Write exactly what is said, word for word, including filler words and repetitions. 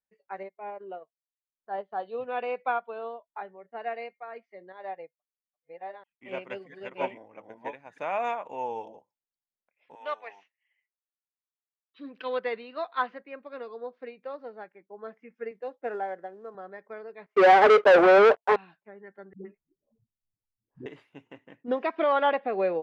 Arepa lo o sea, desayuno arepa, puedo almorzar arepa y cenar arepa. Era ¿Y la eh, me gu prefieres me me cómo? ¿La prefieres asada o No, pues o? como te digo, hace tiempo que no como fritos, o sea, que como así fritos, pero la verdad mi mamá me acuerdo que hacía arepa de huevo. ¡Ah, qué vaina tan deli! Sí. ¿Nunca has probado la arepa de huevo?